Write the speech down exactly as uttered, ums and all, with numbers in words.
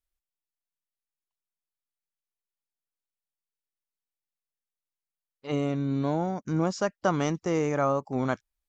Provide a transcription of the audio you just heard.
Eh, no, no exactamente he grabado con una